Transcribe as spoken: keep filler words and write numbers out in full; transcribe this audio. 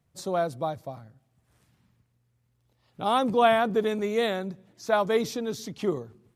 so as by fire. Now I'm glad that in the end, salvation is secure.